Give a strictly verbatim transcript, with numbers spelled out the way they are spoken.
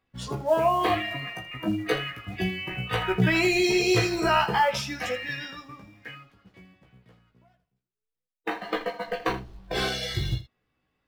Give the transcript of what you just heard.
So walk the things I ask you to do.